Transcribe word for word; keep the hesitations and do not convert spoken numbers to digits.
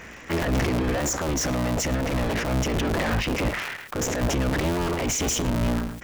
Altri due vescovi sono menzionati nelle fonti geografiche, Costantino I e Sisinio.